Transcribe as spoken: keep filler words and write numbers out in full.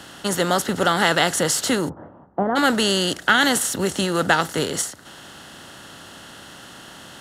things that most people don't have access to. And I'm going to be honest with you about this.